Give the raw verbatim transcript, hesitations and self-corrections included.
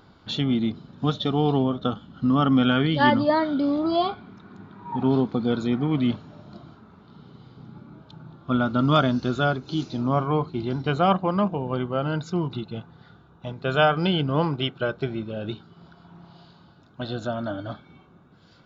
شوي دي اوس چې ورو ورو ورته نور میلاویږي نو ورو ورو په ګرځېدو دي ولا د نور انتظار کی چې نور روخي انتظار خو نه خو غریبانان څه وکړي که انتظار نه وي نو هم دی پراته دي دا دي جزانا نه